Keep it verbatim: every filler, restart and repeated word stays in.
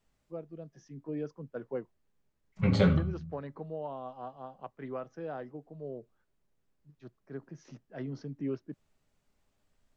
jugar durante cinco días con tal juego. Entiendo. Los ponen como a, a, a privarse de algo como, yo creo que sí hay un sentido espiritual.